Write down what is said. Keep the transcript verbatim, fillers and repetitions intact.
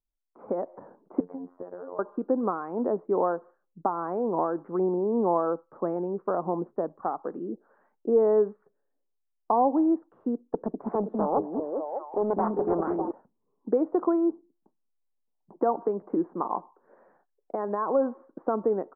tip to consider or keep in mind as you're buying or dreaming or planning for a homestead property is always keep the potential in the back of your mind. Basically, don't think too small. And that was something that